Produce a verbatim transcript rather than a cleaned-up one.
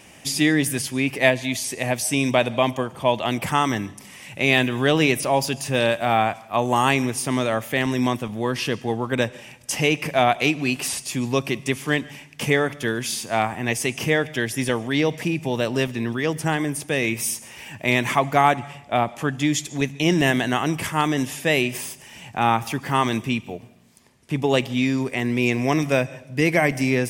Series this week, as you have seen by the bumper, called Uncommon. And really, it's also to uh, align with some of our family month of worship, where we're going to take uh, eight weeks to look at different characters. Uh, and I say characters, these are real people that lived in real time and space, and how God uh, produced within them an uncommon faith uh, through common people. People like you and me. And one of the big ideas